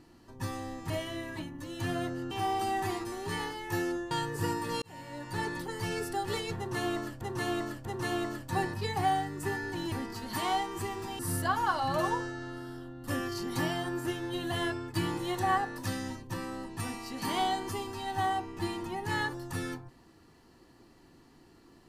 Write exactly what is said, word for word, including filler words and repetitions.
Air in the air, air in the air, hands in the air, but please don't leave them there, them there, them there. Put your hands in the air, put your hands in the air. So, put your hands in your lap, in your lap. Put your hands in your lap, in your lap.